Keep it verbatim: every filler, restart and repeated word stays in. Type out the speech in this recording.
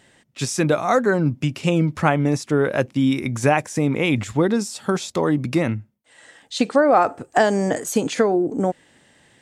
Jacinda Ardern became prime minister at the exact same age. Where does her story begin? She grew up in central North.